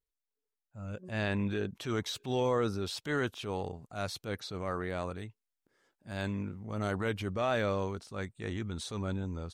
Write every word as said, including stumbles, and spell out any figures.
uh, and uh, to explore the spiritual aspects of our reality. And when I read your bio, it's like, yeah, you've been swimming in the